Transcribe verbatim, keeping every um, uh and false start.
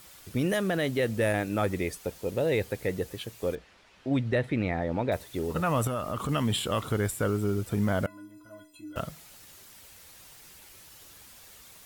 mindenben egyet, de nagy részt akkor beleértek egyet, és akkor úgy definiálja magát, hogy jó. Akkor nem, az a, akkor nem is akkor szerveződött, hogy merre menjünk, hanem hogy kivel.